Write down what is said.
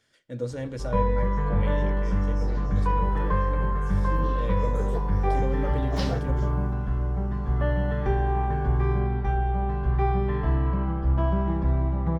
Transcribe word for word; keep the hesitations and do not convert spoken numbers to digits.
Entonces empecé a ver una comedia, que, que es lo que me suele gustar ver. Eh, cuando quiero ver una película, la quiero...